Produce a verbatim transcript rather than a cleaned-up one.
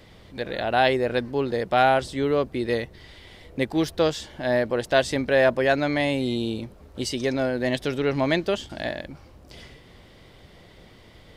de Arai, de Red Bull, de Parts Europe y de, de Custos, eh, por estar siempre apoyándome y, y siguiendo en estos duros momentos. Eh,